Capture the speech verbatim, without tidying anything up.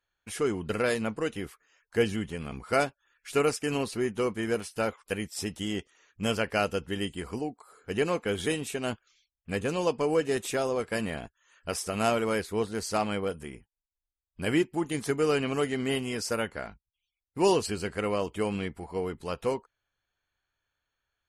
Большой удрай напротив Козютина мха, что раскинул свои топи в верстах в тридцати на закат от Великих Луг, одинокая женщина натянула поводья отчалого коня, останавливаясь возле самой воды. На вид путницы было немногим менее сорока. Волосы закрывал темный пуховый платок.